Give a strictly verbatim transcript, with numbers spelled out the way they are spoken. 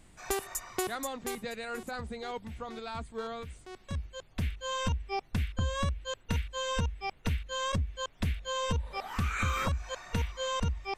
Come on, Peter, there is something open from the last worlds.